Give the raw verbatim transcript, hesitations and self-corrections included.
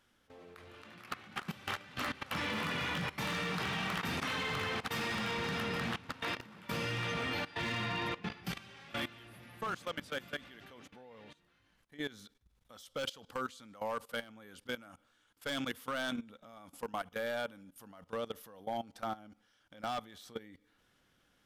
First, let me say thank you to Coach Broyles. He is a special person to our family, has been a family friend uh, for my dad and for my brother for a long time, and obviously